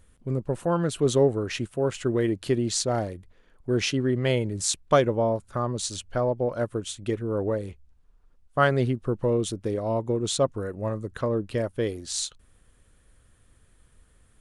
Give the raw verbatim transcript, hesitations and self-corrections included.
When the performance was over, she forced her way to Kitty's side, where she remained in spite of all Thomas's palpable efforts to get her away. Finally, he proposed that they all go to supper at one of the colored cafes.